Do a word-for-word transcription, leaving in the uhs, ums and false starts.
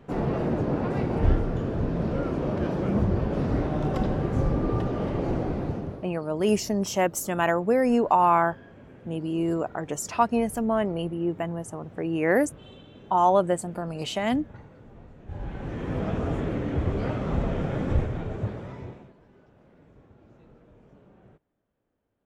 In your relationships, no matter where you are, maybe you are just talking to someone, maybe you've been with someone for years, all of this information